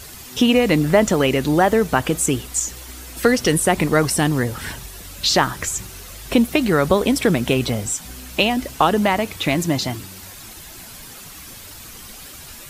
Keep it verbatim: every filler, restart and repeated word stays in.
Heated and ventilated leather bucket seats. First and second row sunroof. Shocks. Configurable instrument gauges. And automatic transmission.